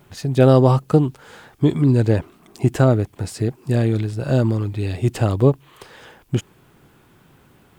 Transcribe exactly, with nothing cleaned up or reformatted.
Şimdi Cenab-ı Hakk'ın müminlere hitap etmesi, ya eyyühellezine amenu diye hitabı